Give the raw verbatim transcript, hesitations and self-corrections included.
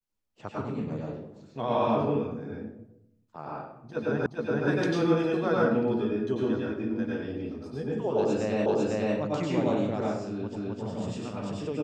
ひゃくにんもいないと思うんです。ああ、そうなんですね。はい。じゃあ、大体きゅう割の人がリモートで上手にやってるみたいなイメージですね。そうですね。そうですね。まあ、きゅう割プラス、もちろん出社の人